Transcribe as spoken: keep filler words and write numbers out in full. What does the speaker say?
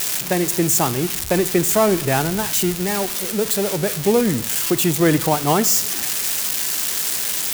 then it's been sunny, then it's been thrown down, and actually now it looks a little bit blue, which is really quite nice.